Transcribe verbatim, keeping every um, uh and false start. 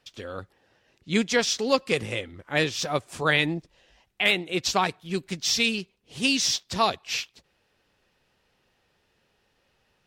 You just look at him as a friend, and it's like you could see he's touched.